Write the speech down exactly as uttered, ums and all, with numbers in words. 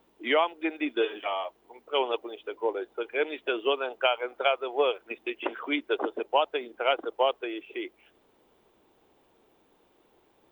Eu am gândit deja, împreună cu niște colegi, să creăm niște zone în care, într-adevăr, niște circuite, să se poată intra, să se poată ieși.